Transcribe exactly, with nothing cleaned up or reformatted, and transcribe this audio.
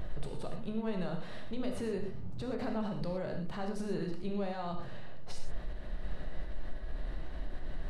左转，因为呢，你每次就会看到很多人，他就是因为要